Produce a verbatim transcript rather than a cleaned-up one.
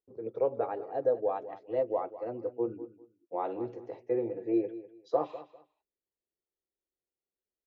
كنت متربي على الأدب وعلى الأخلاق وعلى الكلام ده كله، وعلى إن أنت تحترم الغير، صح؟